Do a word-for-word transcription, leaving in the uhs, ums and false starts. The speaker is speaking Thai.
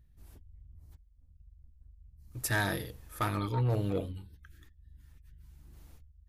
ใช่ฟังแล้วก็งง